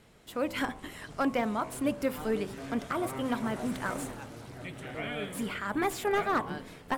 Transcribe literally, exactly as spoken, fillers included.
Schulter. Und der Mops nickte fröhlich und alles ging nochmal gut aus. Sie haben es schon erraten. Was